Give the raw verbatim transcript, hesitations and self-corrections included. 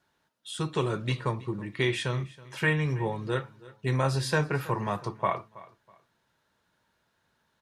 Sotto la Beacon Publications, Thrilling Wonder rimase sempre formato pulp.